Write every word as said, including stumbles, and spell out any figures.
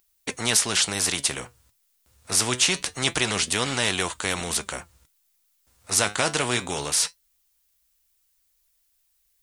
не слышны зрителю. Звучит непринужденная легкая музыка. Закадровый голос.